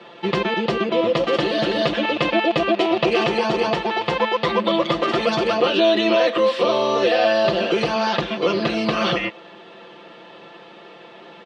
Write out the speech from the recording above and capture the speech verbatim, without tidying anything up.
Masz di microphone, yeah.